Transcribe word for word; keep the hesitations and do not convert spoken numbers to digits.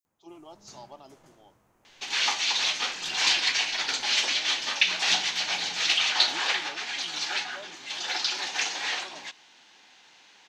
طول الوقت صعبان عليك نار.